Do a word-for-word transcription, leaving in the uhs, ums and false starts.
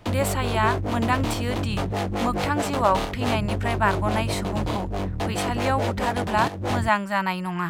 देसाईआ मोनदांथियो दि मोगथां जिउआव थैनायनिफ्राय बारग'नाय सुबुंखौ फैसालियाव बुथारोब्ला मोजां जानाय नङा।